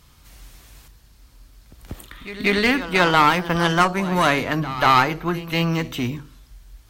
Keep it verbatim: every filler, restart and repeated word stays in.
You lived your life in a loving way and died with dignity.